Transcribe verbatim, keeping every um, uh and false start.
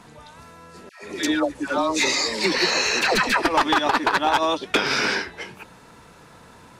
Los vídeos aficionados. Los vídeos aficionados.